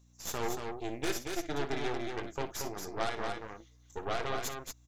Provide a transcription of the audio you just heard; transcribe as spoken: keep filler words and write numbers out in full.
So in this particular video, we've been focusing on the right arm. The right arm